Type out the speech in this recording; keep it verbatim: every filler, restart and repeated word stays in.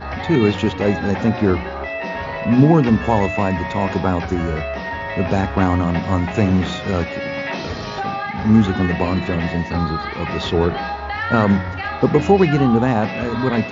too, is just I, I think you're more than qualified to talk about the uh, the background on on things, uh, uh, music on the Bond films and things of, of the sort. Um, but before we get into that, uh, what I